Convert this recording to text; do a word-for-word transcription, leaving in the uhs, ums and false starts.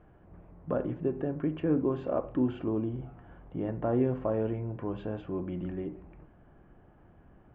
But if the temperature goes up too slowly, the entire firing process will be delayed.